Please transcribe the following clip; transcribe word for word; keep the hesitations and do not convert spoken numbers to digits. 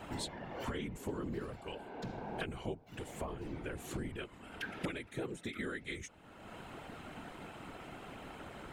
prayed for a miracle, and hoped to find their freedom. When it comes to irrigation,